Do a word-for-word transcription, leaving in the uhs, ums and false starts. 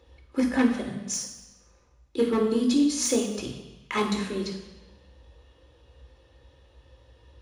with confidence. It will lead you to safety and to freedom.